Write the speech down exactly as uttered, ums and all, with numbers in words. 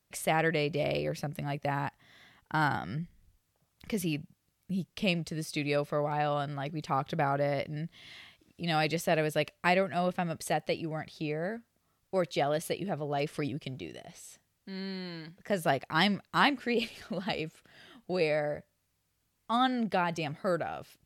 Saturday day or something like that. Um, cause he, he came to the studio for a while and like, we talked about it. And, you know, I just said, I was like, I don't know if I'm upset that you weren't here or jealous that you have a life where you can do this. Mm. Because like, I'm, I'm creating a life where ungoddamn heard of